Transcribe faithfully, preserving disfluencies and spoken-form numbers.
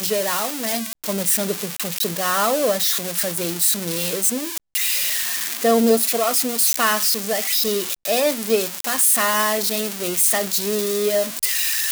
geral, né? Começando por Portugal, eu acho que eu vou fazer isso mesmo. Então, meus próximos passos aqui é ver passagem, ver estadia.